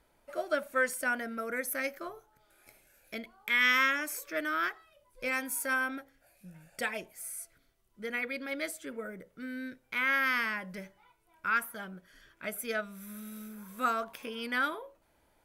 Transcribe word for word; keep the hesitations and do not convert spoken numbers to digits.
The first sound in motorcycle, an astronaut, and some dice. Then I read my mystery word, mm, add. Awesome. I see a volcano,